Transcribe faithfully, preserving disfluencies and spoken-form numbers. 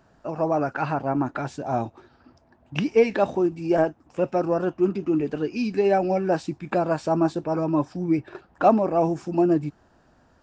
robala ka hara makase ao di e ka kgwedi ya February twenty twenty-three e ile ya ngolla sepikara sa masepala wa Mafube ka mora ho fumana di